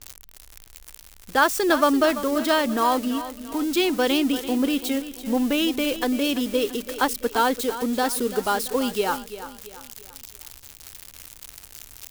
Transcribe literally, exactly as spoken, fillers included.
दस नवंबर दो ज्हार नौ गी कुं'जें ब'रें दी उमरी च मुंबई दे अंधेरी दे इक अस्पताल च उं'दा सुर्गबास होई गेआ।